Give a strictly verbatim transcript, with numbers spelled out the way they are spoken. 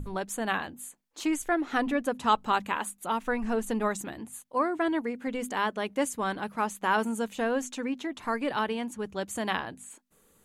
Lips and Ads. Choose from hundreds of top podcasts offering host endorsements, or run a reproduced ad like this one across thousands of shows to reach your target audience with Lips and Ads.